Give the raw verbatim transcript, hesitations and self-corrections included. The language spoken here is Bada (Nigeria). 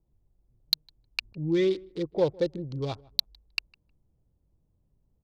Uwei eko petri dua.